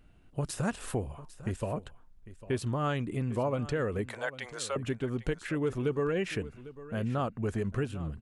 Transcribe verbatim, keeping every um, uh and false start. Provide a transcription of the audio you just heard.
What's that for? He thought, his mind involuntarily connecting the subject of the picture with liberation, and not with imprisonment.